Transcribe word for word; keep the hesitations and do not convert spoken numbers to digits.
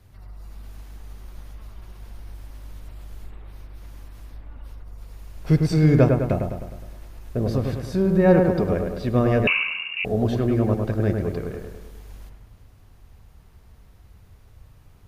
普通だった。でもその普通であることが一番嫌で、面白みが全くないってことよね。